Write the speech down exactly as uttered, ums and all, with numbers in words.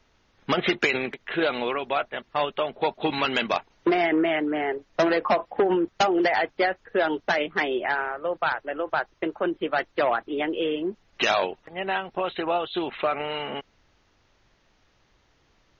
มันสิเป็นเครื่องโรบอทเนี่ยเฮาต้องควบคุมมันแม่นบ่แม่นๆๆต้องได้ควบคุมต้องได้อาจารย์เครื่องใส่ให้อ่าโรบอทและโรบอทเป็นคนที่ว่าจอดอีหยังเองเจ้าแม่นางพอสิเว้าสู่ฟัง